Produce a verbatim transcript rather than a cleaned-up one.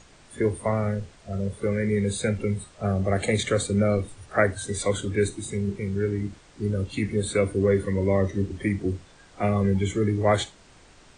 feel fine. I don't feel any of the symptoms, um, but I can't stress enough practicing social distancing and really, you know, keeping yourself away from a large group of people, um, and just really watch